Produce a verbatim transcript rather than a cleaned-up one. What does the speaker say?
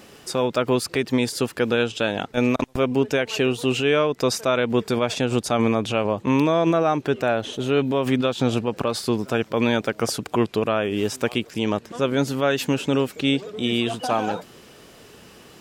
Są taką skate miejscówkę do jeżdżenia. Na nowe buty jak się już zużyją, to stare buty właśnie rzucamy na drzewo. No na lampy też, żeby było widoczne, że po prostu tutaj panuje taka subkultura i jest taki klimat. Zawiązywaliśmy sznurówki i rzucamy.